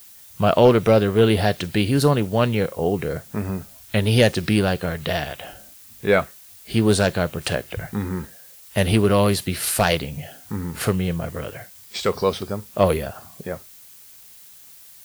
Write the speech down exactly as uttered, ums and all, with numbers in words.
my older brother really had to be, he was only one year older, mm-hmm. and he had to be like our dad. Yeah. He was like our protector. Mm-hmm. And he would always be fighting mm-hmm. for me and my brother. You still close with him? Oh, yeah. Yeah.